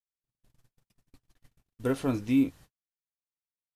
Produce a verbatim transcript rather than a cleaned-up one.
preference دي